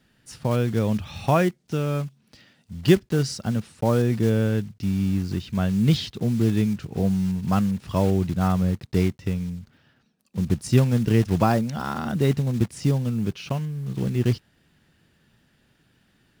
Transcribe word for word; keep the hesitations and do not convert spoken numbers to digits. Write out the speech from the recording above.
Folge und heute gibt es eine Folge, die sich mal nicht unbedingt um Mann, Frau, Dynamik, Dating und Beziehungen dreht, wobei ah, Dating und Beziehungen wird schon so in die Richtung